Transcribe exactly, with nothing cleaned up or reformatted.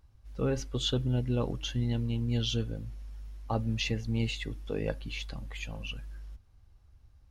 "To jest potrzebne dla uczynienia mnie nieżywym, abym się zmieścił do jakichś tam książek."